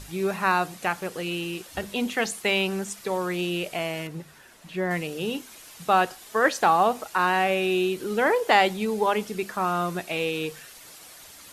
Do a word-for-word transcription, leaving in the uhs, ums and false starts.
you have definitely an interesting story and journey. But first off, I learned that you wanted to become a